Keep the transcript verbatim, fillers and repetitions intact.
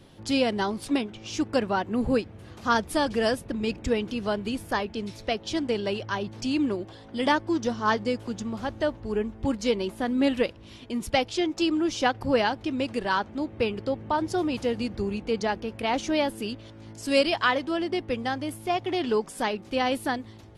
जे announcement शुक्रवार नूं हुई। हादसाग्रस्त मिग इक्कीस ਦੀ ਸਾਈਟ ਇੰਸਪੈਕਸ਼ਨ ਦੇ ਲਈ ਆਈ ਟੀਮ ਨੂੰ ਲੜਾਕੂ ਜਹਾਜ਼ ਦੇ ਕੁਝ ਮਹੱਤਵਪੂਰਨ ਪੁਰਜੇ ਨਹੀਂ ਸਨ ਮਿਲ ਰਹੇ। ਇੰਸਪੈਕਸ਼ਨ ਟੀਮ ਨੂੰ ਸ਼ੱਕ ਹੋਇਆ ਕਿ ਮਿਗ ਰਾਤ ਨੂੰ ਪਿੰਡ ਤੋਂ ਪੰਜ ਸੌ ਮੀਟਰ ਦੀ ਦੂਰੀ ਤੇ ਜਾ ਕੇ ਕ੍ਰੈਸ਼ ਹੋਇਆ ਸੀ। ਸਵੇਰੇ ਆਲੇ ਦੁਆਲੇ ਦੇ ਪਿੰਡਾਂ ਦੇ ਸੈਂਕੜੇ ਲੋਕ ਸਾਈਟ ਤੇ ਆਏ ਸਨ।